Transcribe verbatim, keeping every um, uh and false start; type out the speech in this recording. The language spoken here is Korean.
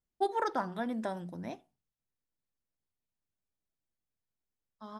호불호도 안 갈린다는 거네?